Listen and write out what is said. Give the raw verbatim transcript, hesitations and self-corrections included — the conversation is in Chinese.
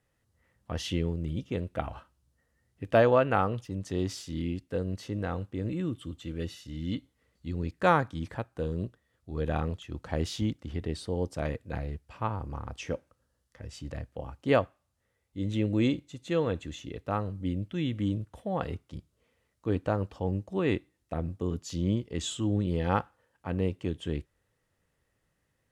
我想年已经到啊。台湾人真侪时，当亲人朋友聚集的时，因为假期较长，有的人就开始伫迄个所在来拍麻将，开始来跋筊。因认为即种的就是会当面对面看会见，会当通过担保钱的输赢，安尼叫做